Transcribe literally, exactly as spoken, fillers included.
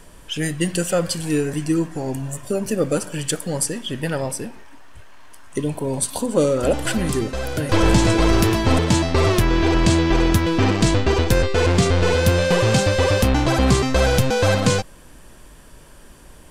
Je vais bientôt faire une petite vidéo pour vous présenter ma base que j'ai déjà commencé, j'ai bien avancé. Et donc on se retrouve à la prochaine vidéo. Allez.